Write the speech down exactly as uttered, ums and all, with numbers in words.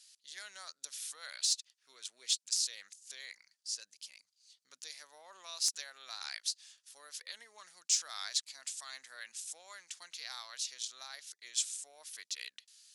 "You're not the first who has wished the same thing," said the king, "but they have all lost their lives, for if anyone who tries can't find her in four and twenty hours, his life is forfeited."